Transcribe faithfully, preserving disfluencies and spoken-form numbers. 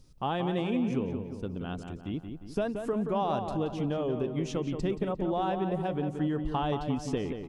"I am an angel," said the master thief, "sent from God to let you know that you shall be taken up alive into heaven for your piety's sake.